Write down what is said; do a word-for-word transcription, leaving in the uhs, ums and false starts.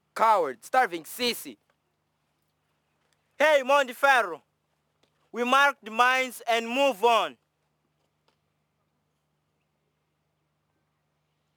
Coward, starving sissy. Hey, Monteferro. We mark the mines and move on.